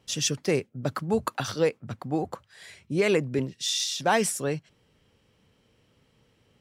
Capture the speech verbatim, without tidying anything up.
ששותה בקבוק אחרי בקבוק, ילד בן שבע עשרה,